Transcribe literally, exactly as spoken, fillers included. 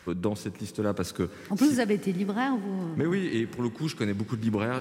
dans cette liste-là parce que... En plus, si... vous avez été libraire, vous... Mais oui, et pour le coup, je connais beaucoup de libraires.